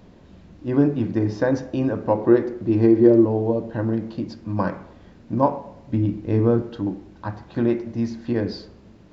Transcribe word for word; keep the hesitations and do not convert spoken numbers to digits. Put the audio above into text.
even if they sense inappropriate behaviour lower primary kids might not be able to articulate these fears